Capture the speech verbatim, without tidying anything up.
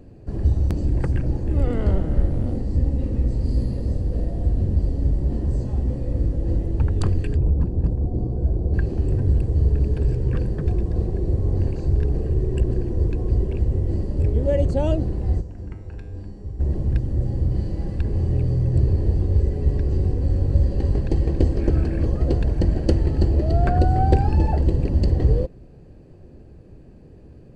You ready, Tom?